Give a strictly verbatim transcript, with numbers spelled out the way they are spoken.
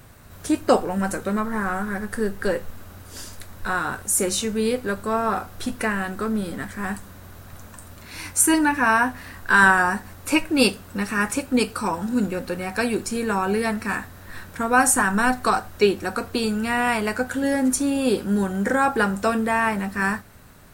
ที่ตกลงมาจากต้นมะพร้าวนะคะก็คือเกิดเสียชีวิตแล้วก็พิการก็มีนะคะซึ่งนะคะเทคนิคนะคะเทคนิคของหุ่นยนต์ตัวนี้ก็อยู่ที่ล้อเลื่อนค่ะเพราะว่าสามารถเกาะติดแล้วก็ปีนง่ายแล้วก็เคลื่อนที่หมุนรอบลำต้นได้นะคะ